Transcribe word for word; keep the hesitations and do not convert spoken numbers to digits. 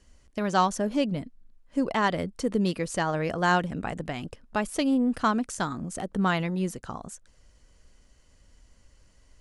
There was also Hignett, who added to the meager salary allowed him by the bank by singing comic songs at the minor music halls.